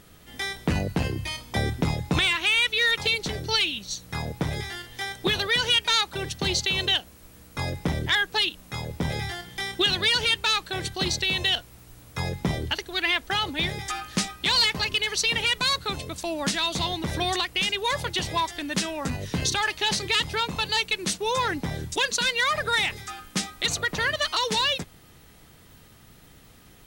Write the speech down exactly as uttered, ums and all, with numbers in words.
May I have your attention, please? Will the real head ball coach please stand up? I repeat, will the real head ball coach please stand up? I think we're going to have a problem here. Y'all act like you never seen a head ball coach before. Y'all's on the floor like Danny Warford just walked in the door and started cussing, got drunk, but naked, and swore, and wouldn't sign your autograph. It's the return of the... Oh, wait.